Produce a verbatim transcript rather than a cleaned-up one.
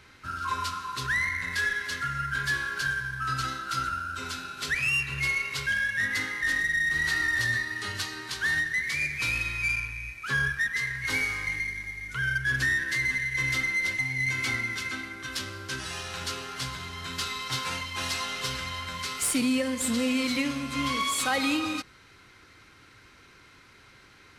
Серьезные люди солидны.